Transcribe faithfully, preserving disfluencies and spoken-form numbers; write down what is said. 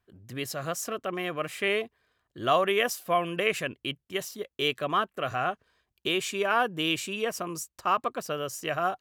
द्विसहस्रतमे वर्षे Laureus foundation इत्यस्य एकमात्रः एशियादेशीयसंस्थापकसदस्यः